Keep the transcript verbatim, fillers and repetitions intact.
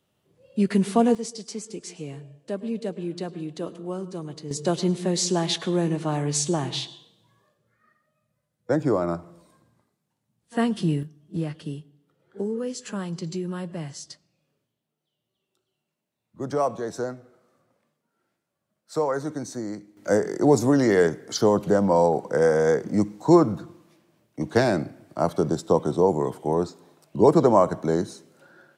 You can follow the statistics here, w w w dot worldometers dot info slash coronavirus slash. Thank you, Anna. Thank you, Jackie. Always trying to do my best. Good job, Jason. So, as you can see, uh, it was really a short demo. Uh, you could, you can, after this talk is over, of course, go to the marketplace,